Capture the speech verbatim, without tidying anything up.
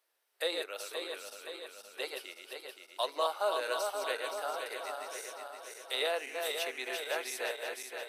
Ey Resulullah, de ki, Allah'a ve Resul'e itaat ediniz. Eğer yüz çevirirlerse